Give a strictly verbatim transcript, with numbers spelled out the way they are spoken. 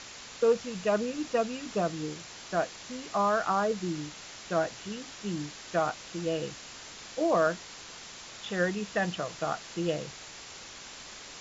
Go to w w w dot triv dot g c dot c a or charity central dot c a.